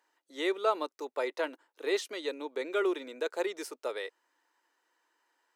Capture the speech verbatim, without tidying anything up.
ಯೇವ್ಲಾ ಮತ್ತು ಪೈಠಣ್ ರೇಷ್ಮೆಯನ್ನು ಬೆಂಗಳೂರಿನಿಂದ ಖರೀದಿಸುತ್ತವೆ.